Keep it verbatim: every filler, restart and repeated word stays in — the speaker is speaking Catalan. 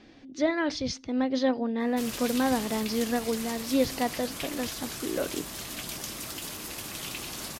Utilitzen el sistema hexagonal en forma de grans irregulars i escates de les cefalòrids.